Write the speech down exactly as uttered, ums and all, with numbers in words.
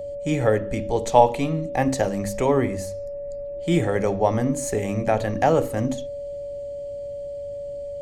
He heard people talking and telling stories. He heard a woman saying that an elephant